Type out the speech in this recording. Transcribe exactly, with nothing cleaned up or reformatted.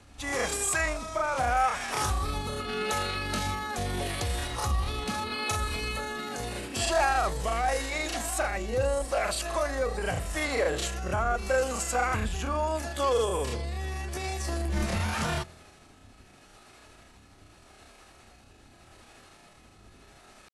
Sem parar. Já vai ensaiando as coreografias pra dançar junto.